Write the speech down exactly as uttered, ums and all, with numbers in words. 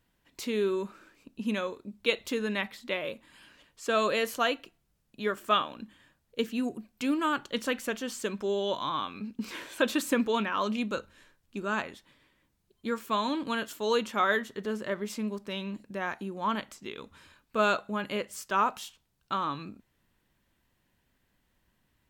to, you know, get to the next day. So it's like your phone. If you do not, it's like such a simple, um, such a simple analogy, but you guys, your phone, when it's fully charged, it does every single thing that you want it to do. But when it stops, um,